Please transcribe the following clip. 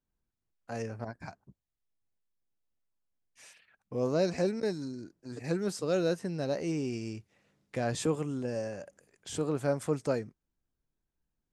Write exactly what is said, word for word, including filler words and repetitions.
ايوه معاك حق. والله الحلم ال... الحلم الصغير دلوقتي ان الاقي كشغل، شغل فاهم فول تايم.